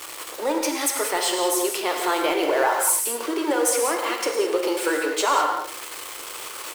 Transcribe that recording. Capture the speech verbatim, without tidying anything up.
LinkedIn has professionals you can't find anywhere else, including those who aren't actively looking for a new job.